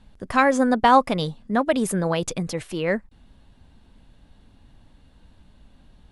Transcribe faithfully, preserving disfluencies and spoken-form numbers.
The car's on the balcony. Nobody's in the way to interfere.